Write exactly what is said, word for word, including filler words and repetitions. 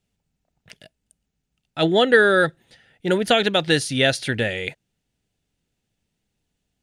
I wonder, you know, we talked about this yesterday.